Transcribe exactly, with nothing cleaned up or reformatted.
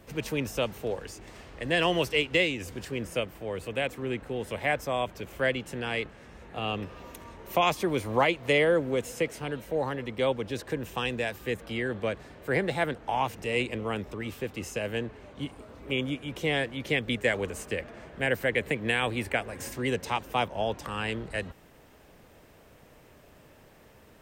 between sub fours. And then almost eight days between sub fours. So that's really cool. So hats off to Freddie tonight. Um, Foster was right there with six hundred, four hundred to go, but just couldn't find that fifth gear. But for him to have an off day and run three fifty-seven, you, I mean, you, you can't you can't beat that with a stick. Matter of fact, I think now he's got like three of the top five all time at